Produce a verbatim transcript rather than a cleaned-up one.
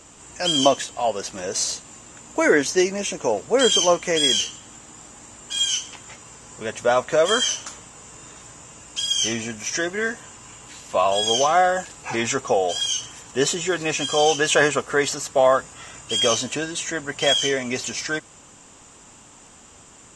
amongst all this mess, where is the ignition coil? Where is it located? We got your valve cover. Here's your distributor. Follow the wire. Here's your coil. This is your ignition coil. This right here is what creates the spark that goes into the distributor cap here and gets distributed.